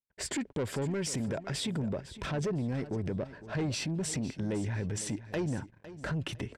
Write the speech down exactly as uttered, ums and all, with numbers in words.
Street ꯄꯔꯐꯣꯔꯃꯔꯁꯤꯡꯗ ꯑꯁꯤꯒꯨꯝꯕ ꯊꯥꯖꯅꯤꯡꯉꯥꯏ ꯑꯣꯏꯗꯕ ꯍꯩꯁꯤꯡꯕꯁꯤꯡ ꯂꯩ ꯍꯥꯏꯕꯁꯤ ꯑꯩꯅ ꯈꯪꯈꯤꯗꯦ꯫